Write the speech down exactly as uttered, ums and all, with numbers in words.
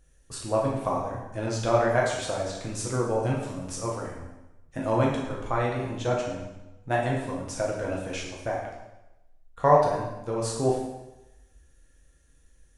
This loving father and his daughter exercised considerable influence over him, and owing to her piety and judgment, that influence had a beneficial effect. Carlton, though a school